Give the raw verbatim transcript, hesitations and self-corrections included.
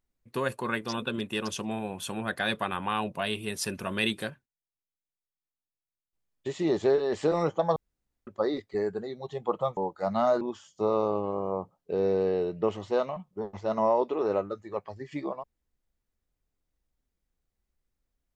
Todo es correcto, no te mintieron. Somos, somos acá de Panamá, un país en Centroamérica. Sí, sí, sé, sé dónde está más el país, que tenéis mucha importancia. O Canal justo, eh, dos océanos, de un océano a otro, del Atlántico al Pacífico, ¿no?